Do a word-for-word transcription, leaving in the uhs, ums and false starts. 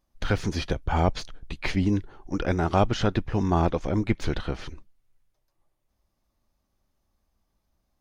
treffen sich der Papst, die Queen und ein arabischer Diplomat auf einem Gipfeltreffen.